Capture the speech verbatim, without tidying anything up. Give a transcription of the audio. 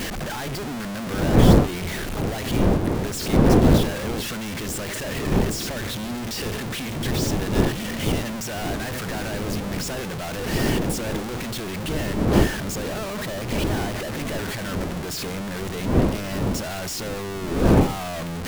I didn't remember actually liking this game as much. Uh, it was funny because like that, it sparked you to be interested in it, and, uh, and I forgot I was even excited about it, and so I had to look into it again. I was like, oh, okay, yeah, I, I think I kind of remember this game and everything, and uh, so um,